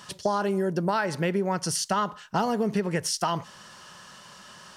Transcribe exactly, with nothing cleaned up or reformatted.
plotting your demise. Maybe he wants to stomp. I don't like when people get stomped